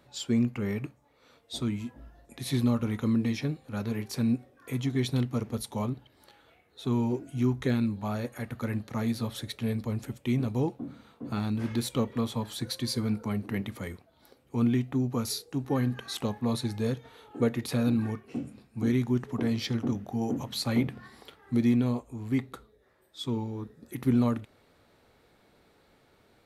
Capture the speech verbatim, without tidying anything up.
swing trade. So this is not a recommendation, rather it's an educational purpose call. So you can buy at a current price of sixty-nine point one five above and with this stop loss of sixty-seven point two five. Only two plus two point stop loss is there, but it has a very good potential to go upside within a week. So it will not